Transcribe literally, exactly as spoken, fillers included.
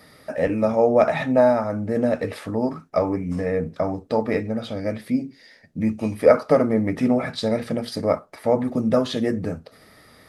اللي هو احنا عندنا الفلور او ال- او الطابق اللي انا شغال فيه بيكون في اكتر من مئتين واحد شغال في نفس الوقت، فهو بيكون دوشة جدا.